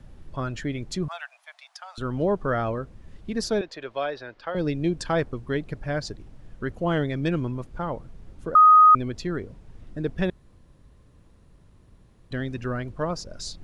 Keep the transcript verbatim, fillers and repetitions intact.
Upon treating two hundred fifty tons or more per hour, he decided to devise an entirely new type of great capacity, requiring a minimum of power for the material and depending during the drying process.